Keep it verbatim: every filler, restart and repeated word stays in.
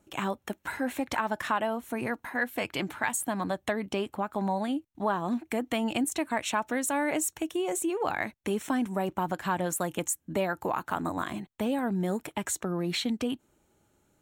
out the perfect avocado for your perfect impress them on the third date guacamole? Well, good thing Instacart shoppers are as picky as you are. They find ripe avocados like it's their guac on the line. They are milk expiration date